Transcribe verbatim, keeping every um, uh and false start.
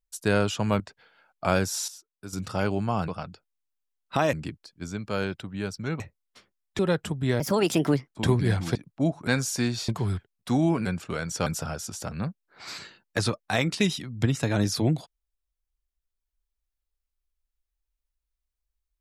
der schon mal als es sind drei Romane Brand Hi. gibt. Wir sind bei Tobias Milber. Oder Tobias. So, wie klingt cool. Tobias. Das Buch nennt sich cool. Du ein Influencer, heißt es dann, ne? Also eigentlich bin ich da gar nicht so ein